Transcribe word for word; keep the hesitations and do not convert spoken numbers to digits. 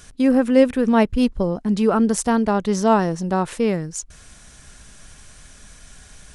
You have lived with my people and you understand our desires and our fears.